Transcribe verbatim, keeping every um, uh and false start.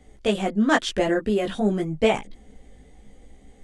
They had much better be at home in bed.